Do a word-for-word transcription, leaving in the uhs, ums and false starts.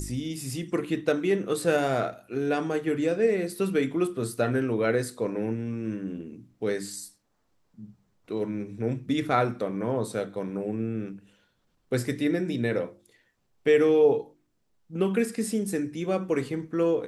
Sí, sí, sí, porque también, o sea, la mayoría de estos vehículos pues están en lugares con un, pues, un, un P I B alto, ¿no? O sea, con un, pues que tienen dinero. Pero, ¿no crees que se incentiva, por ejemplo,